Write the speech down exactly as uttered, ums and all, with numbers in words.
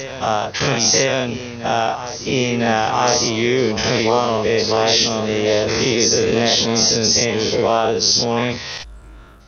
uh, twenty-seven uh, in uh, I C U and twenty-one on bed last night. The uh, the National Incident Centre provided this morning.